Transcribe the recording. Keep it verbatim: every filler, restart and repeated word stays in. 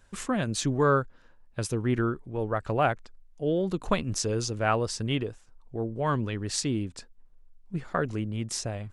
friends who were, as the reader will recollect, old acquaintances of Alice and Edith, were warmly received, we hardly need say.